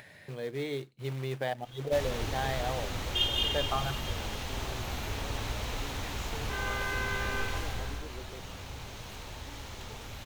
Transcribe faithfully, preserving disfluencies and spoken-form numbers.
เลยพี่ฮิมมีแฟนมาเรื่อยๆเลยใช่ครับผมเป็นตอนนั้น